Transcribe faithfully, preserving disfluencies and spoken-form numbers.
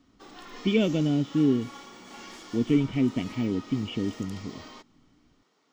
第二个呢，是我最近开始展开了我进修生活。